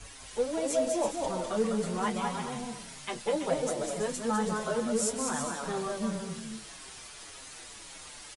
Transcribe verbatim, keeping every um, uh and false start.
Always he walked on Odin's right hand, and always the first light of Odin's smile fell on him.